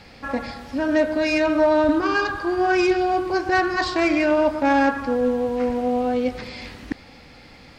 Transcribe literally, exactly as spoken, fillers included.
З великою ломакою поза нашою хатою.